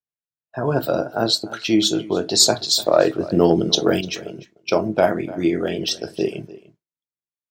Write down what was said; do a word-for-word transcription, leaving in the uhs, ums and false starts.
However, as the producers were dissatisfied with Norman's arrangement, John Barry rearranged the theme.